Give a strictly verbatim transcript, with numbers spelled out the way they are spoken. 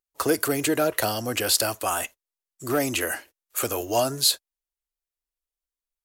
Click Grainger dot com or just stop by. Grainger, for the ones